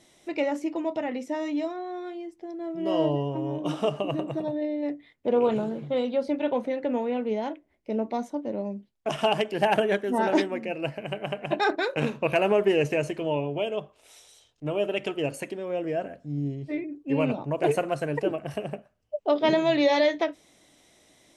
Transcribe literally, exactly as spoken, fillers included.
Me quedé así como paralizada y yo, ay, están No. hablando, sin saber. Pero bueno, es que yo siempre confío en que me voy a olvidar, que no pasa, pero... Claro, yo pienso lo mismo, Carla. Ojalá me olvide, sea así como, bueno, no voy a tener que olvidar, sé que me voy a olvidar y, Sí, y bueno, no. no pensar más en el tema. Ojalá me olvidara esta